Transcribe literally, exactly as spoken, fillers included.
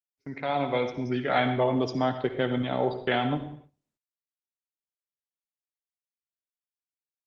bisschen Karnevalsmusik einbauen, das mag der Kevin ja auch gerne.